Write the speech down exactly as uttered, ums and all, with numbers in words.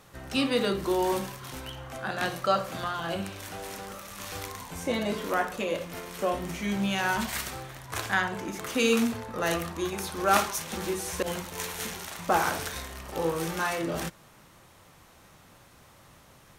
give it a go, and I got my tennis racket from Jumia, and it came like this, wrapped in this bag or nylon.